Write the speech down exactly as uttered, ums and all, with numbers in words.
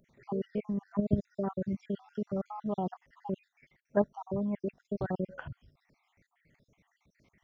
ababyeyi n'abana babo n'inshuti baba barapfuye batabonye uko bareka